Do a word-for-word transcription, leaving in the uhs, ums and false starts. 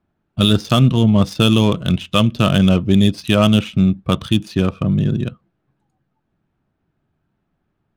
Alessandro Marcello entstammte einer venezianischen Patrizierfamilie.